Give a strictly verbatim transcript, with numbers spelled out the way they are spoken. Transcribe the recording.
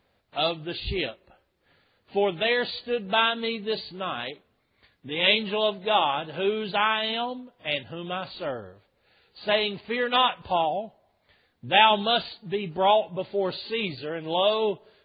of the ship. For there stood by me this night the angel of God, whose I am and whom I serve, saying, Fear not, Paul, thou must be brought before Caesar, and lo,